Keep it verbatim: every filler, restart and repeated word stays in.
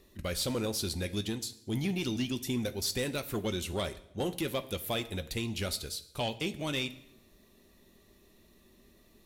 by someone else's negligence? When you need a legal team that will stand up for what is right, won't give up the fight and obtain justice, call eight one eight